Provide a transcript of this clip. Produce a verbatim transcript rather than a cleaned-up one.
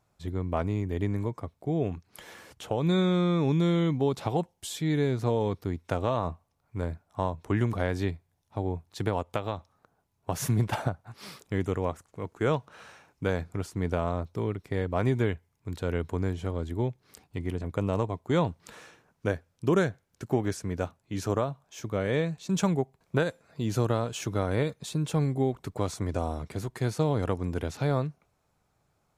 지금 많이 내리는 것 같고, 저는 오늘 뭐 작업실에서 또 있다가, 네, 아, 볼륨 가야지 하고 집에 왔다가 왔습니다. 여의도로 왔고요. 네, 그렇습니다. 또 이렇게 많이들 문자를 보내주셔가지고 얘기를 잠깐 나눠봤고요. 네, 노래 듣고 오겠습니다. 이소라 슈가의 신청곡. 네, 이소라 슈가의 신청곡 듣고 왔습니다. 계속해서 여러분들의 사연